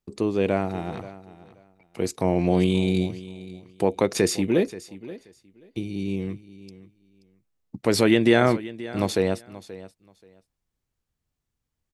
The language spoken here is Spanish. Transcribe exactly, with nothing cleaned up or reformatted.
Bluetooth era pues como muy poco accesible y pues hoy en día, no sé,